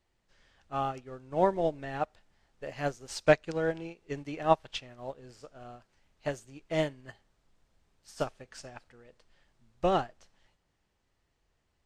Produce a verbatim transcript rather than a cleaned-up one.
Uh, your normal map that has the specular in the, in the alpha channel is uh, has the N suffix after it. But